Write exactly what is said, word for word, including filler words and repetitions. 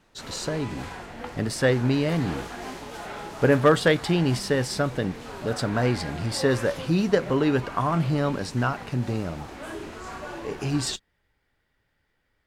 to save you and to save me and you. But in verse eighteen, he says something that's amazing. He says that he that believeth on him is not condemned. He's